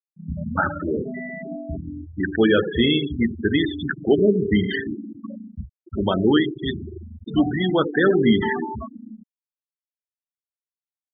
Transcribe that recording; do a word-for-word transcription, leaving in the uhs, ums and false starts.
matou. E foi assim que, triste como um bicho, uma noite subiu até o lixo